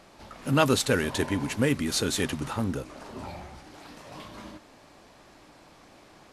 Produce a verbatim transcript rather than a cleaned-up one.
Another stereotypy which may be associated with hunger.